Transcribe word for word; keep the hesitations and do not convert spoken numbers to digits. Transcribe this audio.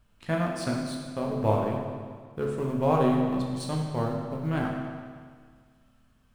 cannot sense without a body, therefore the body must be some part of man.